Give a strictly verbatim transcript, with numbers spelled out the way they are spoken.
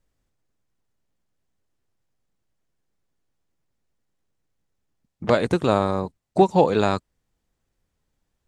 Vậy tức là quốc hội là